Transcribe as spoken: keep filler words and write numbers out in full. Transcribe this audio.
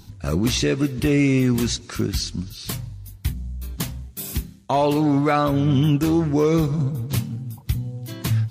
I wish every day was Christmas all around the world.